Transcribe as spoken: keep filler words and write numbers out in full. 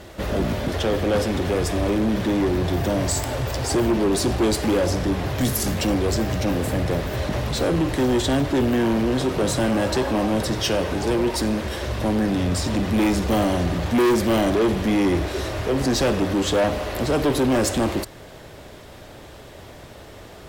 I try to listen to guys now, even day with the dance. So everybody see press play as they beat the drum, they see the drum of enter. So I look away, Shante me, when so concerned, I check my multi track, is everything coming in. See the Blaze Band, the Blaze Band, F B A, everything shall do go sharp. I start talking to me, I snap it.